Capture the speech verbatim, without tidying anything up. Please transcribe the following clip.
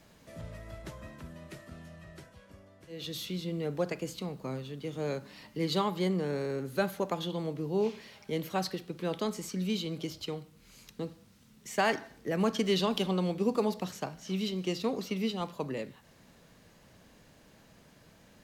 Je suis une boîte à questions, quoi. Je veux dire, euh, les gens viennent euh, vingt fois par jour dans mon bureau. Il y a une phrase que je ne peux plus entendre, c'est « Sylvie, j'ai une question ». Donc ça, la moitié des gens qui rentrent dans mon bureau commencent par ça. « Sylvie, j'ai une question » ou « Sylvie, j'ai un problème ».